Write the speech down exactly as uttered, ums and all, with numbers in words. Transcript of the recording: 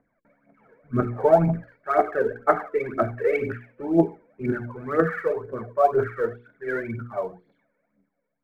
McComb started acting at age two in a commercial for Publishers Clearing House.